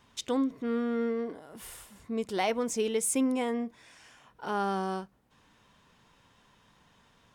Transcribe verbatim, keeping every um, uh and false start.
Stunden mit Leib und Seele singen, äh,